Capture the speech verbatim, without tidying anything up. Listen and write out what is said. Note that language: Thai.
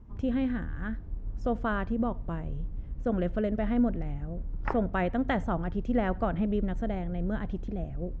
ที่ให้หาโซฟาที่บอกไปส่งเรฟเฟอเรนซ์ไปให้หมดแล้วส่งไปตั้งแต่สองอาทิตย์ที่แล้วก่อนให้บีมนักแสดงในเมื่ออาทิตย์ที่แล้ว